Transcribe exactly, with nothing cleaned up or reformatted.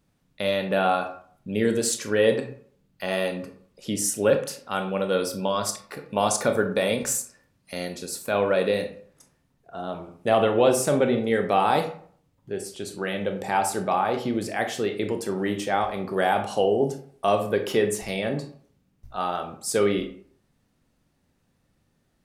and uh, near the Strid, and he slipped on one of those moss moss covered banks and just fell right in. Um, now there was somebody nearby, this just random passerby. He was actually able to reach out and grab hold of the kid's hand. Um, so he